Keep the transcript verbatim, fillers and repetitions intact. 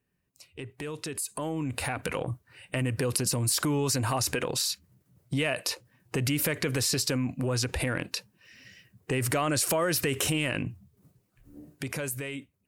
It built its own capital, and it built its own schools and hospitals. Yet, the defect of the system was apparent. They've gone as far as they can because they